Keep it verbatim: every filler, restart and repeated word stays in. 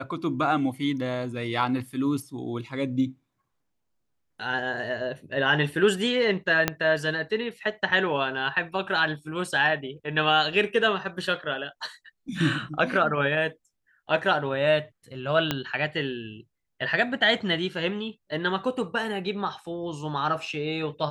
كتب بقى مفيدة زي عن الفلوس والحاجات دي. آه، عن الفلوس دي انت انت زنقتني في حتة حلوة. انا احب اقرا عن الفلوس عادي، انما غير كده ما احبش اقرا، لا. اقرا روايات. اقرا روايات اللي هو الحاجات ال... الحاجات بتاعتنا دي، فاهمني؟ انما كتب بقى نجيب محفوظ وما اعرفش ايه وطه